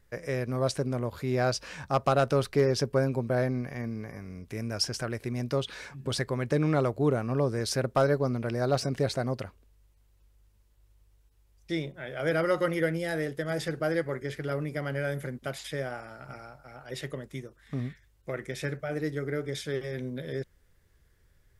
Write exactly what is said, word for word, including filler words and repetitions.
eh, nuevas tecnologías, aparatos que se pueden comprar en, en, en tiendas, establecimientos, pues se convierte en una locura, ¿no? Lo de ser padre cuando en realidad la esencia está en otra. Sí, a ver, hablo con ironía del tema de ser padre porque es que es la única manera de enfrentarse a, a, a ese cometido. Uh-huh. Porque ser padre yo creo que es, el, es